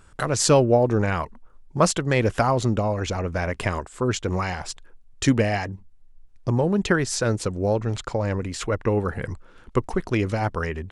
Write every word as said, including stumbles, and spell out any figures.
Gotta sell Waldron out. Must have made a thousand dollars out of that account, first and last. Too bad. A momentary sense of Waldron's calamity swept over him, but quickly evaporated.